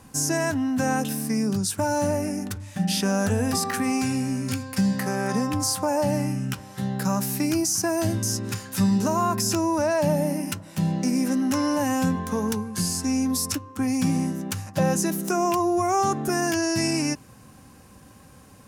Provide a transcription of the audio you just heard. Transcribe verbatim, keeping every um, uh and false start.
And that feels right. Shutters creak and curtains sway. Coffee scents from blocks away. Even the lamppost seems to breathe, as if the world believes.